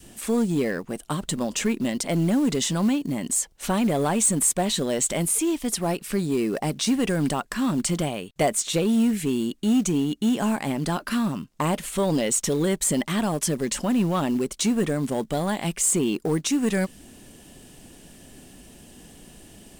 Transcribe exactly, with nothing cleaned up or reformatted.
Full year with optimal treatment and no additional maintenance. Find a licensed specialist and see if it's right for you at Juvederm dot com today. That's J U V E D E R M dot com. Add fullness to lips in adults over twenty-one with Juvederm Volbella X C or Juvederm.